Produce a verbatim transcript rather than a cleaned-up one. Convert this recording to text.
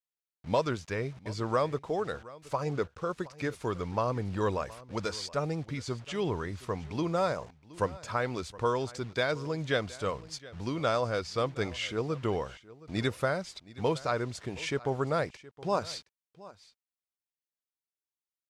Mother's Day is around the corner. Find the perfect gift for the mom in your life with a stunning piece of jewelry from Blue Nile. From timeless pearls to dazzling gemstones, Blue Nile has something she'll adore. Need it fast? Most items can ship overnight. Plus,